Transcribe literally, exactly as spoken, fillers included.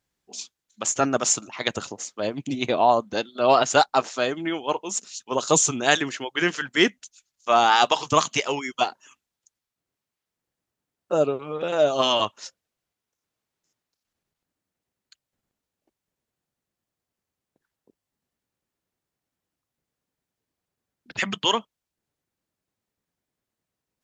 بص، بستنى بس الحاجه تخلص فاهمني. اقعد اللي هو اسقف فاهمني وارقص، بالاخص ان اهلي مش موجودين في البيت، فباخد راحتي قوي بقى. اه. بتحب الذره؟